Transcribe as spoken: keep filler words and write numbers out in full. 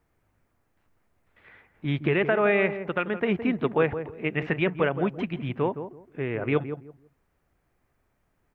Y Querétaro es totalmente distinto, pues en ese tiempo era muy chiquitito, eh, había un